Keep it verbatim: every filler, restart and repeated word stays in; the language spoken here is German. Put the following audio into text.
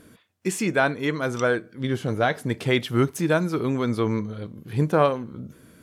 Ist sie dann eben, also weil, wie du schon sagst, Nick Cage wirkt sie dann so irgendwo in so einem Hinter,